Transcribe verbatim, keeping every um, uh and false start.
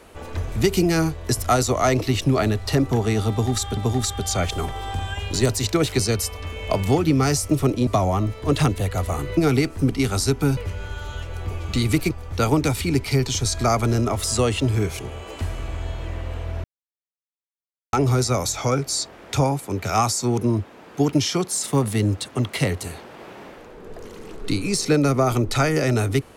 Wikinger ist also eigentlich nur eine temporäre Berufsbe- Berufsbezeichnung. Sie hat sich durchgesetzt, obwohl die meisten von ihnen Bauern und Handwerker waren. Wikinger lebten mit ihrer Sippe, die Wikinger, darunter viele keltische Sklavinnen auf solchen Höfen. Langhäuser aus Holz, Torf und Grassoden boten Schutz vor Wind und Kälte. Die Isländer waren Teil einer Wikinger.